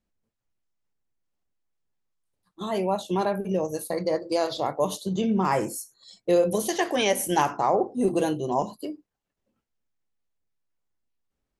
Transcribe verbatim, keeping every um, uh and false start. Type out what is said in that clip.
Ah, eu acho maravilhosa essa ideia de viajar, gosto demais. Eu- você já conhece Natal, Rio Grande do Norte?